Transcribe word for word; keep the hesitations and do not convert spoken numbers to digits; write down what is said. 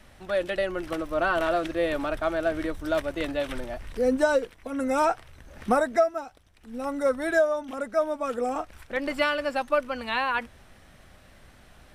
ரொம்ப என்டர்டெயின்மெண்ட் பண்ண போகிறேன். அதனால் வந்துட்டு மறக்காமல் எல்லாம் வீடியோ ஃபுல்லாக பார்த்து என்ஜாய் பண்ணுங்கள். என்ஜாய் பண்ணுங்கள். மறக்காமல் நாங்கள் வீடியோவை மறக்காமல் பார்க்கலாம். ரெண்டு சேனலுக்கு சப்போர்ட் பண்ணுங்கள்.